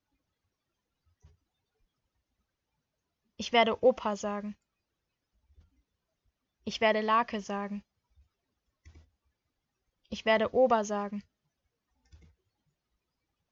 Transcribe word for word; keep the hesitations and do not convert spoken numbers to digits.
Ich werde Opa sagen. Ich werde Lake sagen. Ich werde Ober sagen.